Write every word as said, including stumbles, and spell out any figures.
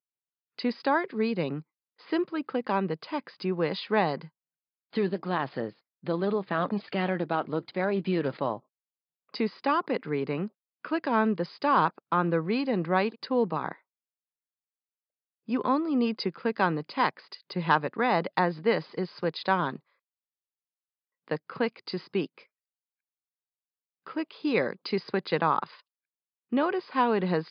To start reading, simply click on the text you wish read. Through the glasses, the little fountain scattered about looked very beautiful. To stop it reading, click on the Stop on the Read and Write toolbar. You only need to click on the text to have it read as this is switched on. The Click to Speak. Click here to switch it off. Notice how it has